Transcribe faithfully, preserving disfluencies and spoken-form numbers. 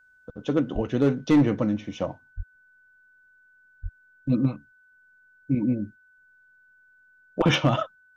这个我觉得坚决不能取消。嗯嗯嗯嗯，为什么？